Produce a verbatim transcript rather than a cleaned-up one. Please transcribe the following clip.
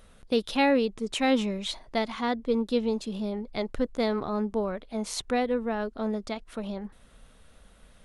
They carried the treasures that had been given to him and put them on board and spread a rug on the deck for him.